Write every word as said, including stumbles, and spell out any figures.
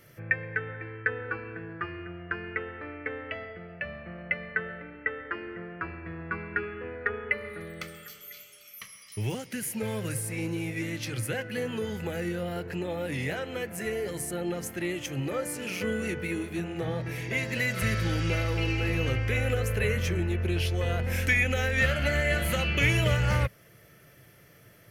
Вот и снова синий вечер заглянул в мое окно. Я надеялся на встречу, но сижу и пью вино. И глядит луна уныло, ты навстречу не пришла. Ты, наверное, забыла.